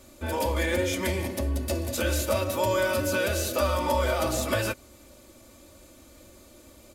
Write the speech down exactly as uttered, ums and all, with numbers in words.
Povieš mi, cesta tvoja, cesta moja, sme